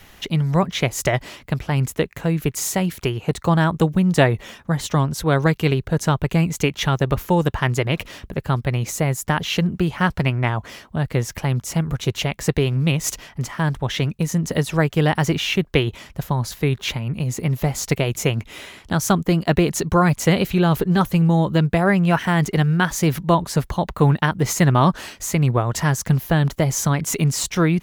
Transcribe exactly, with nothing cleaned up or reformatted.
in Rochester complained that COVID safety had gone out the window. Restaurants were regularly put up against each other before the pandemic, but the company says that shouldn't be happening now. Workers claim temperature checks are being missed and hand washing isn't as regular as it should be. The fast food chain is investigating. Now, something a bit brighter if you love nothing more than burying your hand in a massive box of popcorn at the cinema. Cineworld has confirmed their sites in Strood,